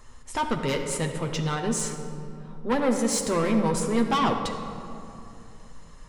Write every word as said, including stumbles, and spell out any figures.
"Stop a bit," said Fortunatus. "What is this story mostly about?"